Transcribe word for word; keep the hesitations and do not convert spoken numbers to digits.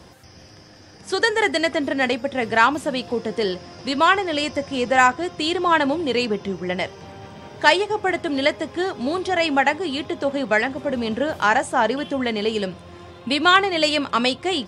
சுதந்திர தினத்தன்று நடைபெற்ற கிராம சபை கூட்டத்தில் விமான நிலையத்துக்கு எதிராக தீர்மானமும் நிறைவேற்றியுள்ளனர். கையகப்படுத்தும் நிலத்துக்கு மூன்றரை மடங்கு ஈட்டுத்தொகை வழங்கப்படும் என்று அரசு அறிவித்துள்ள நிலையிலும் விமான நிலையம் அமைக்க